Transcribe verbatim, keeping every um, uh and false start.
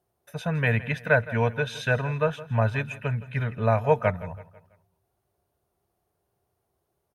έφτασαν μερικοί στρατιώτες σέρνοντας μαζί τους τον κυρ-Λαγόκαρδο.